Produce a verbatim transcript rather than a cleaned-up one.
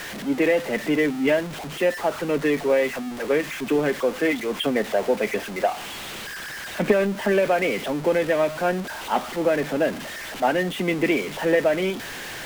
이들의 대피를 위한 국제 파트너들과의 협력을 주도할 것을 요청했다고 밝혔습니다. 한편 탈레반이 정권을 장악한 아프간에서는 많은 시민들이 탈레반이